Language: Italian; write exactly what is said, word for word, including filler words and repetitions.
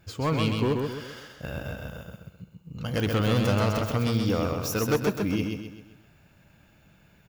suo amico, eh, magari probabilmente un'altra famiglia, queste robette qui,